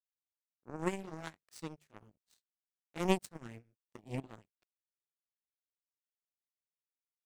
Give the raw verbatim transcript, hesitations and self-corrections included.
relaxing trance anytime that you like.